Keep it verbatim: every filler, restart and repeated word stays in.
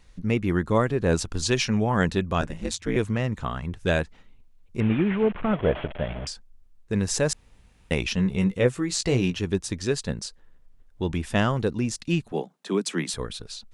may be regarded as a position warranted by the history of mankind that, in the usual progress of things, the necessity of nation in every stage of its existence will be found at least equal to its resources.